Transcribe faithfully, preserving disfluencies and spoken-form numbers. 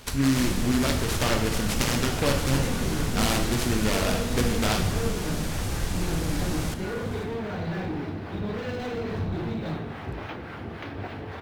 We would like to start with some standard questions. Uh, this is uh, this is not.